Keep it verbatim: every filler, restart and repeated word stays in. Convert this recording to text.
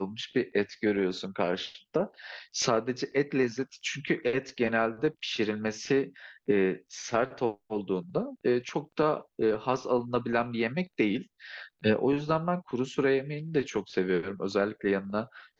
yapılmış bir et görüyorsun karşında. Sadece et lezzeti, çünkü et genelde pişirilmesi e, sert olduğunda e, çok da e, haz alınabilen bir yemek değil. E, o yüzden ben kuru sura yemeğini de çok seviyorum. Özellikle yanına